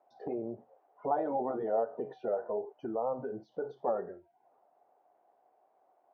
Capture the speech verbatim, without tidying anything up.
team fly over the Arctic Circle to land in Spitsbergen.